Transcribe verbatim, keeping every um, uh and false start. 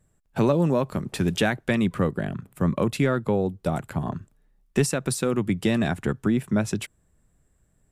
Hello and welcome to the Jack Benny program from O T R gold dot com. This episode will begin after a brief message.